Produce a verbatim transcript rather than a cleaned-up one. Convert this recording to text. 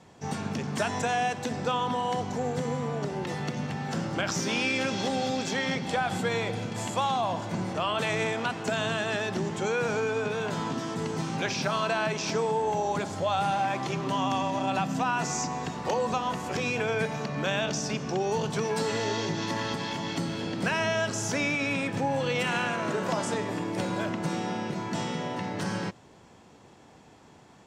Et ta tête dans mon cou. Merci le goût du café fort dans les matins douteux. Le chandail chaud, le froid qui mord la face au vent frileux. Merci pour tout. Merci pour rien.